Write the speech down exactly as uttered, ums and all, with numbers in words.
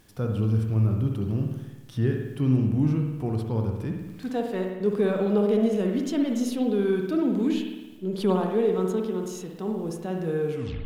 Stade Joseph Moinin de Thonon, qui est Thonon Bouge pour le sport adapté. Tout à fait. Donc euh, on organise la huitième édition de Thonon Bouge, donc qui aura lieu les vingt-cinq et vingt-six septembre au stade Jauge.